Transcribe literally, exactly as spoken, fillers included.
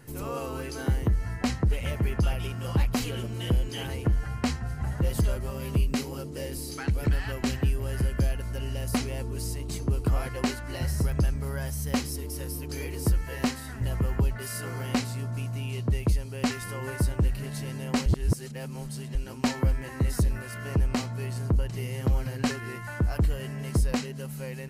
Throw away mine, but everybody know I kill them that night. That struggle and he knew it best. Remember when you was a grad of the less we had was sent you a card that was blessed. Remember I said success the greatest revenge. Never with the syringe, you beat the addiction, but it's always in the kitchen. And once you sit that moment, sleeping no more reminiscing. It's been in my visions, but didn't wanna live it. I couldn't accept it, the fact that